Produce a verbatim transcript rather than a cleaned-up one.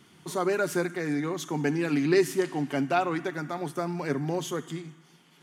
saber acerca de Dios, con venir a la iglesia, con cantar. Ahorita cantamos tan hermoso aquí.